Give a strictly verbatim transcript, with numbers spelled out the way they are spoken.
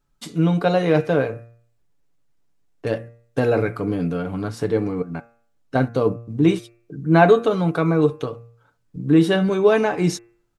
Nunca la llegaste a ver. Te, te la recomiendo, es una serie muy buena. Tanto Bleach, Naruto nunca me gustó. Bleach es muy buena y